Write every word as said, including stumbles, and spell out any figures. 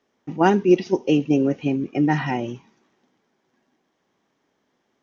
One beautiful evening with him in the hay.